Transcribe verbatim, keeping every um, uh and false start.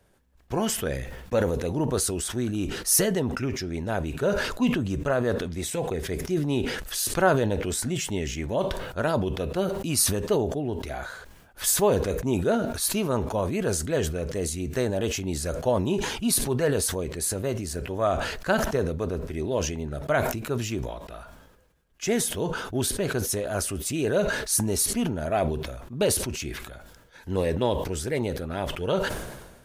Просто е. Първата група са усвоили седем ключови навика, които ги правят високо ефективни в справянето с личния живот, работата и света около тях. В своята книга Стивън Кови разглежда тези тъй наречени закони и споделя своите съвети за това как те да бъдат приложени на практика в живота. Често успехът се асоциира с неспирна работа, без почивка. Но едно от прозренията на автора